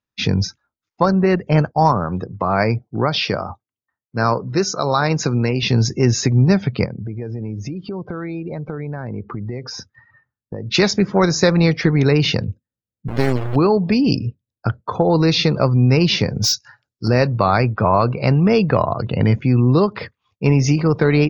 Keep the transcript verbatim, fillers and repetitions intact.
nations funded and armed by Russia. Now, this alliance of nations is significant because in Ezekiel thirty-eight and thirty-nine, it predicts that just before the seven-year tribulation, there will be a coalition of nations led by Gog and Magog. And if you look in Ezekiel thirty-eight